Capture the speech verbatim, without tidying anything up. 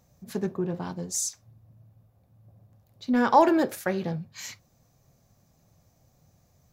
for the good of others. Do you know, ultimate freedom